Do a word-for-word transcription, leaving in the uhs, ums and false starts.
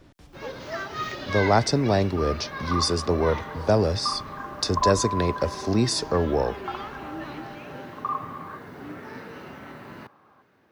The Latin language uses the word "vellus" to designate a fleece or wool.